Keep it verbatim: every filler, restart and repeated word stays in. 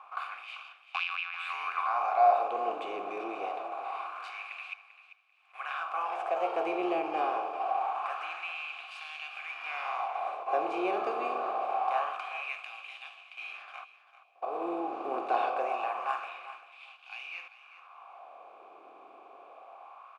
रात दोनों जे बेरू है बड़ा प्रॉमिस कर दे कभी नहीं लड़ना कभी नहीं सारा पड़ेगा समझिए ना तो भी चल ठीक है तो लेना ठीक है ओ उड़ता कभी लड़ना नहीं